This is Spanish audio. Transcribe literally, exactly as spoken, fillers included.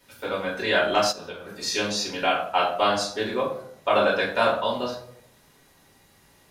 Esferometría láser de precisión similar a Advanced Virgo para detectar ondas